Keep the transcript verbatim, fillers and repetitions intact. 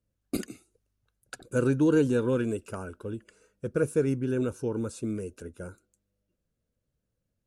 Per ridurre gli errori nei calcoli è preferibile una forma simmetrica.